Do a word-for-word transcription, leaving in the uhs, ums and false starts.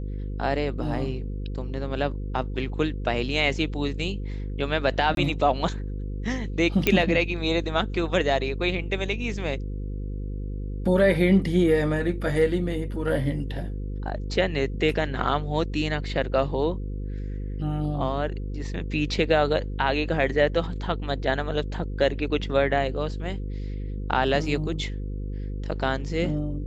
अरे भाई, हाँ। तुमने तो मतलब अब बिल्कुल पहेलियां ऐसी पूछ दी जो मैं बता भी नहीं हाँ। पाऊंगा। देख के लग रहा है कि मेरे दिमाग के ऊपर जा रही है। कोई हिंट मिलेगी इसमें? पूरा हिंट ही है, मेरी पहेली में ही पूरा हिंट है। अच्छा, नृत्य का नाम हो, तीन अक्षर का हो, हम्म। और जिसमें पीछे का अगर आगे का हट जाए तो थक मत जाना, मतलब थक करके कुछ वर्ड आएगा उसमें, आलस या हम्म। कुछ, थकान से। हम्म।